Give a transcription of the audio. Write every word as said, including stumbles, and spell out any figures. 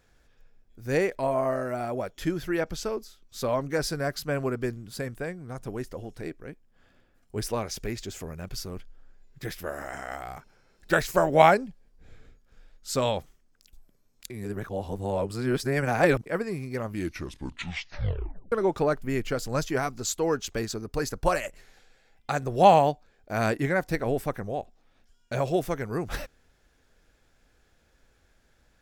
They are, uh, what, two, three episodes? So I'm guessing X-Men would have been the same thing. Not to waste the whole tape, right? Waste a lot of space just for an episode. Just for, uh, just for one? So, you know, they make, oh, oh, was your name? And I, everything you can get on V H S, but just... You're going to go collect V H S unless you have the storage space or the place to put it on the wall. Uh, you're going to have to take a whole fucking wall. A whole fucking room.